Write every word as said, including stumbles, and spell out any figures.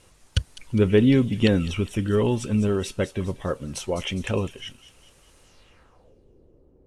The video begins with the girls in their respective apartments watching television.